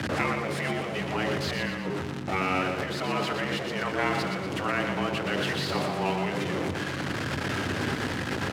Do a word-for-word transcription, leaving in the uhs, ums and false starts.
out in the field if you'd like to uh, do some observations. You don't have to drag a bunch of extra stuff along with you.